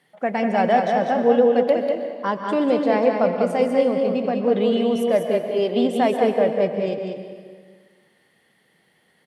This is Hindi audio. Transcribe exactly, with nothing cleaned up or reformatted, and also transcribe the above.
का टाइम ज़्यादा अच्छा था। वो लोग कहते एक्चुअल में चाहे पब्लिसाइज नहीं होती थी, बट वो रीयूज करते थे, रिसाइकिल करते थे।